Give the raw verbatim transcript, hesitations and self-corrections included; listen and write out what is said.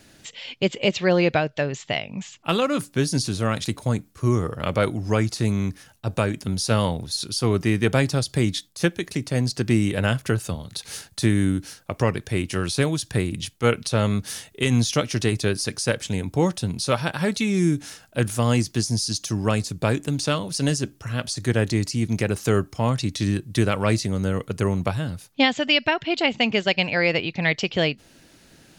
It's it's really about those things. A lot of businesses are actually quite poor about writing about themselves. So the, the About Us page typically tends to be an afterthought to a product page or a sales page. But um, in structured data, it's exceptionally important. So how, how do you advise businesses to write about themselves? And is it perhaps a good idea to even get a third party to do that writing on their, their own behalf? Yeah, so the About page, I think, is like an area that you can articulate